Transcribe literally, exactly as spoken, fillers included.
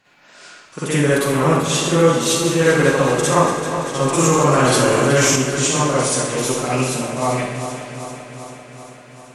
푸틴 대통령은 십일월 이십일일에 그랬던 것처럼 전투 조건 하에서 여전히 그 시간까지 계속 가능성을 강해